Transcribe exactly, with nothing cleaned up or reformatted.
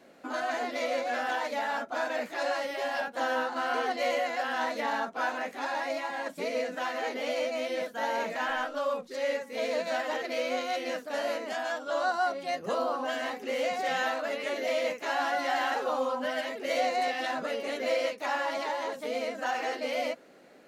Маликая порхая, та маликая порхая, сизоглинистый голубчик, сизоглинистый голубчик, уна клича выкликая, уна клича выкликая, сизоглинистый.